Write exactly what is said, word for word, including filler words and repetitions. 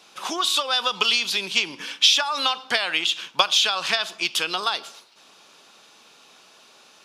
whosoever believes in him shall not perish, but shall have eternal life.